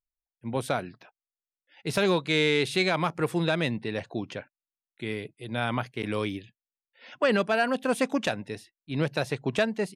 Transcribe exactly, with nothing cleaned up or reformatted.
en voz alta. Es algo que llega más profundamente la escucha, que nada más que el oír. Bueno, para nuestros escuchantes y nuestras escuchantes